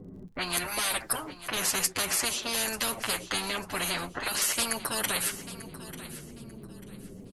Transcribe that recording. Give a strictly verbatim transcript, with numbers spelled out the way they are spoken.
en el marco que se está exigiendo que tengan, por ejemplo, cinco ref